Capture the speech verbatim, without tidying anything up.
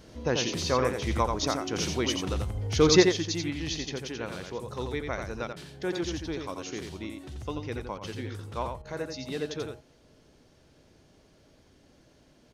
但是销量居高不下，这是为什么呢？首先是基于日系车质量来说，口碑摆在那儿，这就是最好的说服力。丰田的保值率很高，开了几年的车。